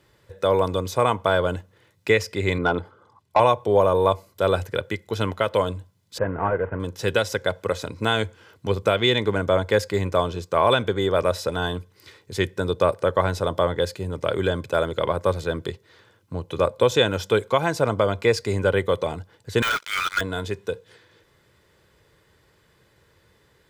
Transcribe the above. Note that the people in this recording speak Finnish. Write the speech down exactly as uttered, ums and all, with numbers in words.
että ollaan tuon sadan päivän keskihinnan alapuolella. Tällä hetkellä pikkusen mä katoin sen aikaisemmin, että se ei tässä käppyrässä nyt näy, mutta tämä viidenkymmenen päivän keskihinta on siis tämä alempi viiva tässä näin, ja sitten tota, tämä kahdensadan päivän keskihinta tai ylempi täällä, mikä on vähän tasaisempi. Mutta tota, tosiaan, jos toi kahdensadan päivän keskihinta rikotaan, ja sinne mennään sitten